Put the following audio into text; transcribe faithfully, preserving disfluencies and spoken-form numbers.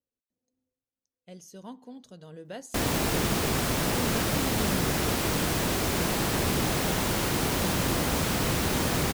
Elle se rencontre dans le bassin de